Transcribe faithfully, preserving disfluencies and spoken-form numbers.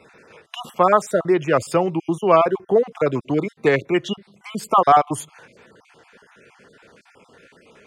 que faça a mediação do usuário com tradutor e intérprete instalados